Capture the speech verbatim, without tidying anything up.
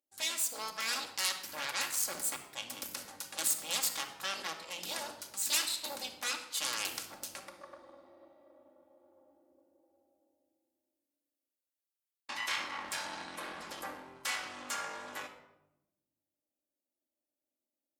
Fast mobile app द्वारा सुन सकते हैं S B S dot com dot A you slash Hindi पर ज्वाइन।